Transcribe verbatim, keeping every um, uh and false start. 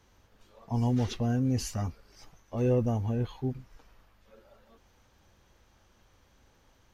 آنها مطمئن نیستند آیا آدمهای خوب